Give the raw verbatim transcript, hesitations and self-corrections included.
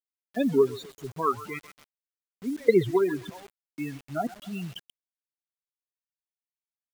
and was such a hard game. He made his way to Tulsa in nineteen twenty.